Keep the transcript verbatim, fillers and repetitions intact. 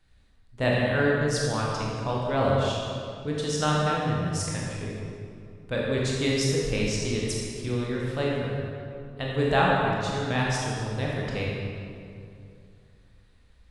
that an herb is wanting called relish, which is not known in this country, but which gives the pasty its peculiar flavor, and without which your master will never take it.